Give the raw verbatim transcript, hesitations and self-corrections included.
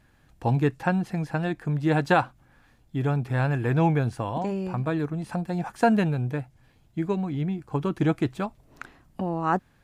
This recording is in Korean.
번개탄 생산을 금지하자 이런 대안을 내놓으면서 네. 반발 여론이 상당히 확산됐는데 이거 뭐 이미 거둬들였겠죠? 어, 아,